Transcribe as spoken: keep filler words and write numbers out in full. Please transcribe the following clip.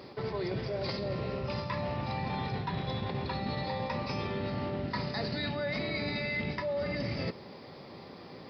For your presence. As we wait for you.